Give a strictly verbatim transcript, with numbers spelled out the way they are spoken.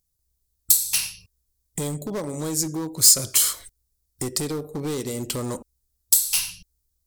Enkuba mu mwezi gw'okusatu etera okubeera entono.